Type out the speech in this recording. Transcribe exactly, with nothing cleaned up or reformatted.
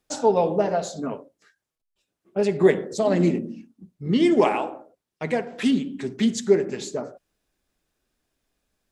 though, let us know. I said, great, that's all I needed. Meanwhile, I got Pete, because Pete's good at this stuff.